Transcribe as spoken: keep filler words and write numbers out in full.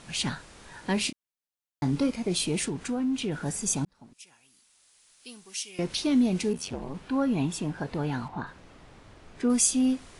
上，而是反对他的学术专制和思想统治而已，并不是片面追求多元性和多样化。朱熹